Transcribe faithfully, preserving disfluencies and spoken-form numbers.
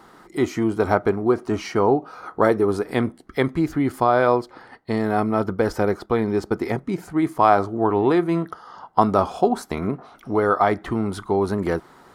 issues that happened with this show, right? There was the M P three files, and I'm not the best at explaining this, but the M P three files were living on the hosting where iTunes goes and gets